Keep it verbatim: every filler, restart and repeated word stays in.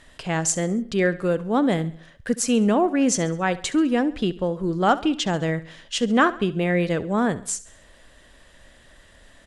Casson, dear good woman, could see no reason why two young people who loved each other should not be married at once.